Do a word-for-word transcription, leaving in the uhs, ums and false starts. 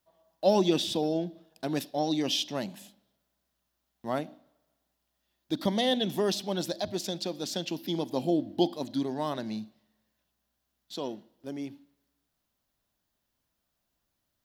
all your soul and with all your strength. Right? The command in verse one is the epicenter of the central theme of the whole book of Deuteronomy. So let me